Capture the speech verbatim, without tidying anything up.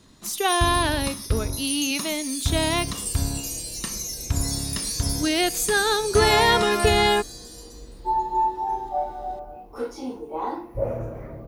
striped, or even checked, with some glamour. 고추입니다.